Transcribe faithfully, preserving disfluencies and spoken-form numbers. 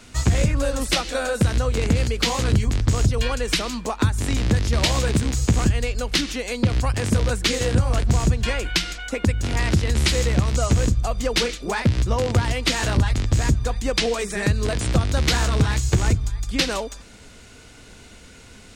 Hey, little suckers, I know you hear me calling you, but you wanted some, but I see that you're all into frontin'. Ain't no future in your frontin', so let's get it on like Marvin Gaye. Take the cash and sit it on the hood of your wick-wack, low-riding Cadillac. Back up your boys and let's start the battle act like, you know,